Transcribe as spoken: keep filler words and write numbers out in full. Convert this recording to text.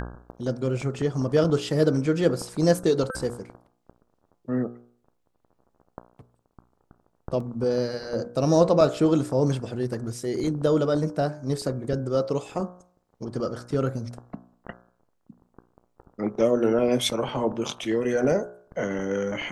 لا تجارة جورجيا هم بياخدوا الشهادة من جورجيا، بس في ناس تقدر تسافر. مم. طب آه، طالما هو طبعا الشغل فهو مش بحريتك، بس ايه الدولة بقى اللي انت نفسك بجد بقى تروحها وتبقى باختيارك انت؟ الدولة اللي أنا نفسي أروحها باختياري أنا، أه